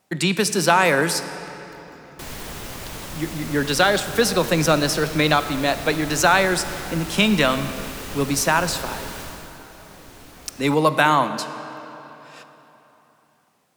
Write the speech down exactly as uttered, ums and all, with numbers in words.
Your deepest desires, your, your desires for physical things on this earth may not be met, but your desires in the kingdom will be satisfied. They will abound.